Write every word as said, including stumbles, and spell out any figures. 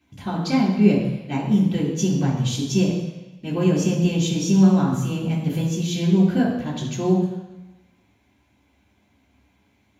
一套战略来应对境外的事件。美国有线电视新闻网 C N N 的分析师陆克他指出，